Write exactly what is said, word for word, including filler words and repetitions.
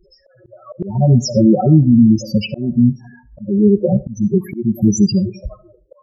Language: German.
Wir haben uns von den Anliegen nicht verstanden, aber Ihre Gedanken sind auf jeden Fall sicher.